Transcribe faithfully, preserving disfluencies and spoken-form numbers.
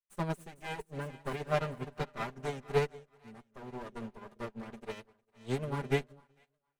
ಸಮಸ್ಯೆಗೆ ನಂಗೆ ಪರಿಹಾರ ಹುಡುಕಕ್ಕಾಗದೇ ಇದ್ರೆ ಮತ್ತವರು ಅದನ್ನ ದೊಡ್ಡದಾಗಿ ಮಾಡಿದ್ರೆ ಏನು ಮಾಡ್ಬೇಕು?